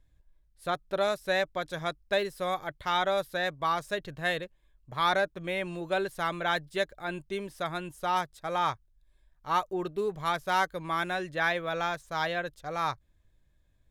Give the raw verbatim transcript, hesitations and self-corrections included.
सत्रह सए पचहत्तरि सँ अठारह सए बासठि धरि भारतमे मुगल साम्राज्यक अन्तिम शहंशाह छलाह आ उर्दू भाषाक मानल जायवला शायर छलाह।